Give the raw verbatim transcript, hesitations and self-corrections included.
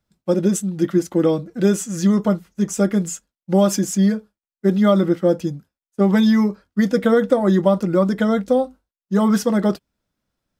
but it isn't decreased cooldown. It is zero point six seconds more C C when you are level thirteen. So when you read the character or you want to learn the character, you always want to go to